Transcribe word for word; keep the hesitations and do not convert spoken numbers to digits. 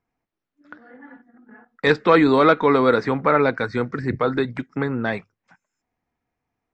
Esto ayudó a la colaboración para la canción principal de Judgment Night.